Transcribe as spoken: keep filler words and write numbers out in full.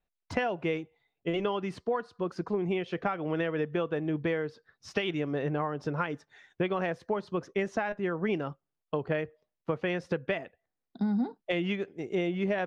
tailgate. And, you know, these sports books, including here in Chicago, whenever they build that new Bears stadium in Arlington Heights, they're going to have sports books inside the arena, okay, for fans to bet. Mm-hmm. And you and you have